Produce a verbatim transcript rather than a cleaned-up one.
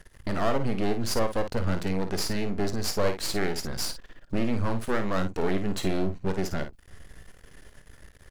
In autumn he gave himself up to hunting with the same business-like seriousness, leaving home for a month or even two with his hunt.